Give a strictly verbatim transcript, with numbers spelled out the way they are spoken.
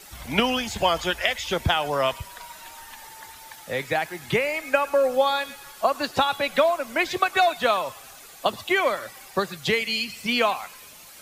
Newly sponsored Extra Power Up. Exactly. Game number one of this topic going to Mishima Dojo. Obscure versus J D C R.